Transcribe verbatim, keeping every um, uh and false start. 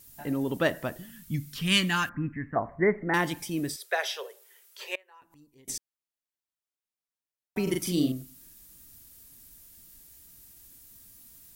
in a little bit, but you cannot beat yourself. This Magic team especially cannot beat itself. Be the team